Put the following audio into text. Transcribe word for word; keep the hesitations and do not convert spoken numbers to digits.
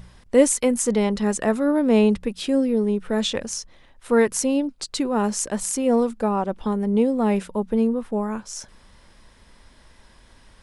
This incident has ever remained peculiarly precious, for it seemed to us a seal of God upon the new life opening before us.